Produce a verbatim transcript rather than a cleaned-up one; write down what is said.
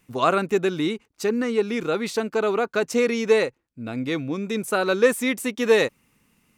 ವಾರಾಂತ್ಯದಲ್ಲಿ ಚೆನ್ನೈಯಲ್ಲಿ ರವಿಶಂಕರ್ ಅವ್ರ ಕಛೇರಿ ಇದೆ! ನಂಗೆ ಮುಂದಿನ್ ಸಾಲಲ್ಲೇ ಸೀಟ್ ಸಿಕ್ಕಿದೆ!